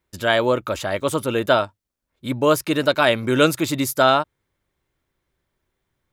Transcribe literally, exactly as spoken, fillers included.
Driver कशायकसो चलयता. ही बस कितें ताका यॅम्ब्युलंस कशी दिसता?